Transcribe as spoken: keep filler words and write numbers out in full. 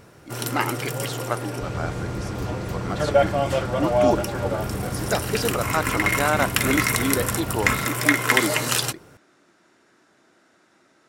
ma anche e soprattutto da parte di istituti di formazione, cultura e università, che sembra facciano gara nell'istituire i corsi più originali.